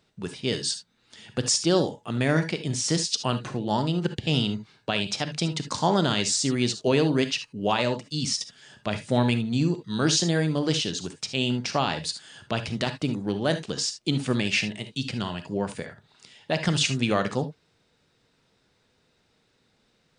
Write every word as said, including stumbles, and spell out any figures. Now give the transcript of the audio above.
with his. But still, America insists on prolonging the pain by attempting to colonize Syria's oil-rich Wild East, by forming new mercenary militias with tame tribes, by conducting relentless information and economic warfare. That comes from the article